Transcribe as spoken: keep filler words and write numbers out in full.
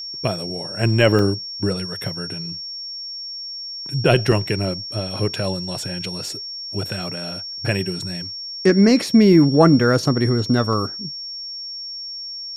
by the war and never really recovered, and died drunk in a, a hotel in Los Angeles without a penny to his name. It makes me wonder, as somebody who has never